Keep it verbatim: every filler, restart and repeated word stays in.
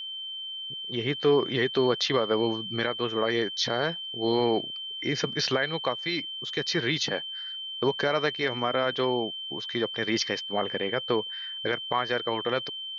यही तो यही तो अच्छी बात है। वो मेरा दोस्त बड़ा ही अच्छा है वो। ये सब इस लाइन में काफी उसकी अच्छी रीच है। तो वो कह रहा था कि हमारा जो उसकी अपने रीच का इस्तेमाल करेगा, तो अगर पाँच हजार का होटल है तो